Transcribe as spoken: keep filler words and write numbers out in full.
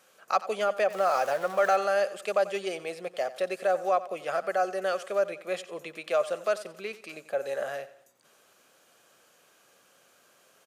आपको यहाँ पे अपना आधार नंबर डालना है। उसके बाद जो ये इमेज में कैप्चा दिख रहा है वो आपको यहाँ पे डाल देना है। उसके बाद रिक्वेस्ट ओटीपी के ऑप्शन पर सिंपली क्लिक कर देना है।